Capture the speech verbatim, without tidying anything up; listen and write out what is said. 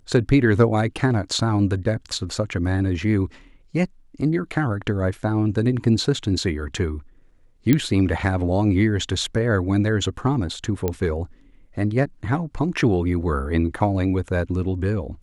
said Peter, though I cannot sound the depths of such a man as you, yet in your character I found an inconsistency or two. You seem to have long years to spare when there's a promise to fulfill, and yet how punctual you were in calling with that little bill.